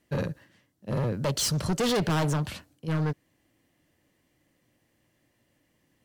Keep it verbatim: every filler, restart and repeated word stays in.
euh, euh, bah, qui sont protégés, par exemple. Et en même